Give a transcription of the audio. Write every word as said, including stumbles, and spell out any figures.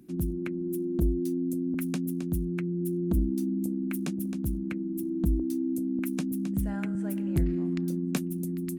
Sounds like an earful.